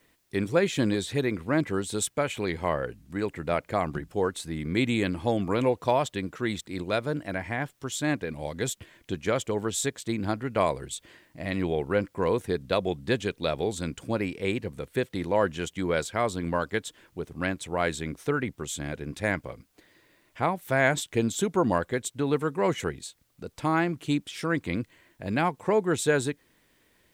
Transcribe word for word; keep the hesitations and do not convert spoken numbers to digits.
Inflation is hitting renters especially hard. Realtor dot com reports the median home rental cost increased eleven point five percent in August to just over sixteen hundred dollars. Annual rent growth hit double-digit levels in twenty-eight of the fifty largest U S housing markets, with rents rising thirty percent in Tampa. How fast can supermarkets deliver groceries? The time keeps shrinking, and now Kroger says it